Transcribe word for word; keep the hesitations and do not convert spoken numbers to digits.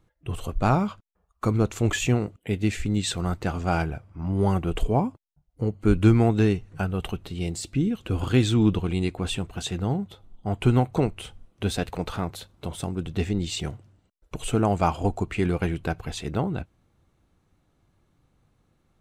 D'autre part, comme notre fonction est définie sur l'intervalle moins de trois, on peut demander à notre T I Nspire de résoudre l'inéquation précédente en tenant compte de cette contrainte d'ensemble de définition. Pour cela, on va recopier le résultat précédent.